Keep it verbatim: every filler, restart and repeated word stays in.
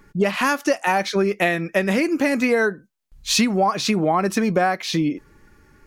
you have to actually, and and Hayden Panettiere, she want she wanted to be back. She